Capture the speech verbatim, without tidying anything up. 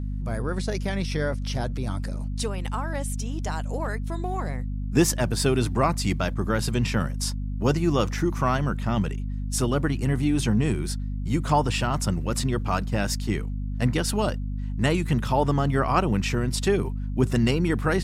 by Riverside County Sheriff Chad Bianco. Join R S D dot org for more. This episode is brought to you by Progressive Insurance. Whether you love true crime or comedy, celebrity interviews or news, you call the shots on what's in your podcast queue. And guess what? Now you can call them on your auto insurance too with the Name Your Price